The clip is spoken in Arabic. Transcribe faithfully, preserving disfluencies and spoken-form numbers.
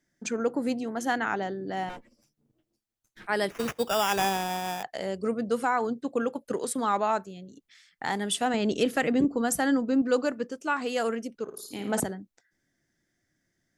انشر لكم فيديو مثلا على ال على الفيسبوك او على آه، جروب الدفعه وانتوا كلكم بترقصوا مع بعض، يعني انا مش فاهمه يعني ايه الفرق بينكم مثلا وبين بلوجر بتطلع هي اوريدي بترقص يعني مثلا.